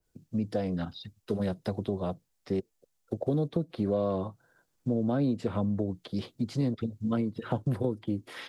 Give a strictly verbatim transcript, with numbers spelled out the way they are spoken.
みたいな仕事もやったことがあって、そこの時は、もう毎日繁忙期、一年とも毎日繁忙期